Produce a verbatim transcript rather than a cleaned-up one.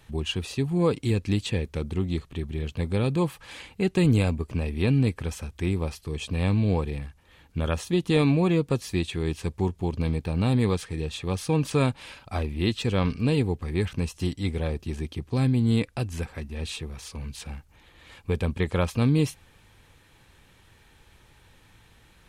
Больше всего и отличает от других прибрежных городов это необыкновенной красоты Восточное море. На рассвете море подсвечивается пурпурными тонами восходящего солнца, а вечером на его поверхности играют языки пламени от заходящего солнца. В этом прекрасном месте